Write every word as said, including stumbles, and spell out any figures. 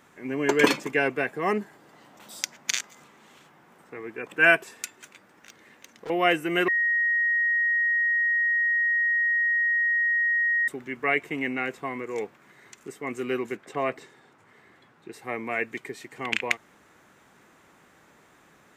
and then we're ready to go back on. So we got that. Always the middle will be breaking in no time at all. This one's a little bit tight, just homemade because you can't buy.